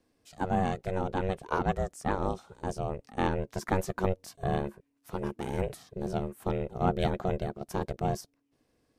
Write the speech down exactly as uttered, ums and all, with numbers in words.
Aber genau damit arbeitet es ja auch. Also ähm, das Ganze kommt äh, von einer Band, also von Rohr Bianco und die Abbracate Boys.